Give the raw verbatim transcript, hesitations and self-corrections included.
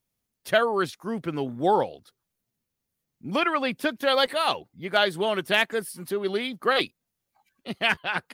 terrorist group in the world. Literally took their, like, oh, you guys won't attack us until we leave? Great.